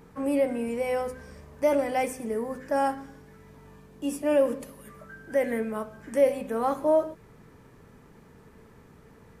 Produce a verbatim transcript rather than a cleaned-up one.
Miren mis videos, denle like si les gusta y si no les gusta, bueno, denle el dedito abajo.